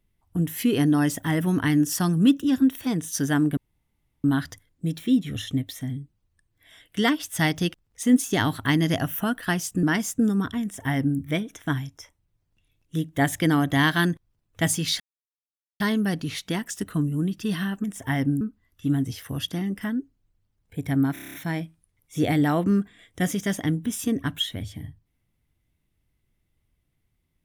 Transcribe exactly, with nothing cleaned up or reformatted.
und für ihr neues Album einen Song mit ihren Fans zusammen gemacht, mit Videoschnipseln. Gleichzeitig sind sie ja auch einer der erfolgreichsten meisten Nummer eins Alben weltweit. Liegt das genau daran, dass sie scheinbar die stärkste Community haben ins Album, die man sich vorstellen kann? Peter Maffay: Sie erlauben, dass ich das ein bisschen abschwäche.